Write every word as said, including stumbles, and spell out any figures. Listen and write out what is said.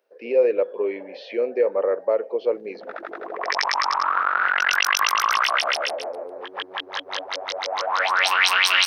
día de la prohibición de amarrar barcos al mismo.